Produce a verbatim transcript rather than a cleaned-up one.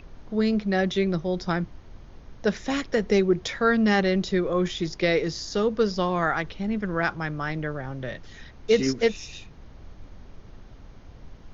wink, nudging the whole time. The fact that they would turn that into, oh, she's gay, is so bizarre. I can't even wrap my mind around it. It's she, it's.